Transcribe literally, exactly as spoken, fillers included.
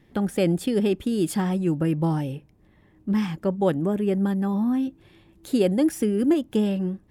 ต้องเซ็นชื่อให้พี่ชายอยู่บ่อยๆแม่ก็บ่นว่าเรียนมาน้อยเขียนหนังสือไม่เก่ง